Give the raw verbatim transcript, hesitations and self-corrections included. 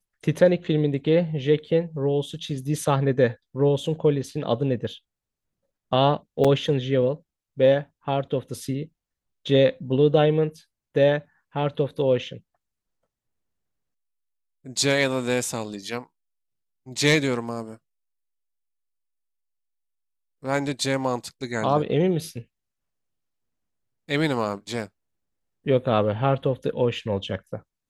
Titanic filmindeki Jack'in Rose'u çizdiği sahnede Rose'un kolyesinin adı nedir? A. Ocean Jewel, B. Heart of the Sea, C. Blue Diamond, D. Heart of the Ocean. C ya da D sallayacağım. C diyorum abi. Bence C mantıklı Abi geldi. emin misin? Eminim abi C. Yok abi, Heart of the Ocean olacaktı.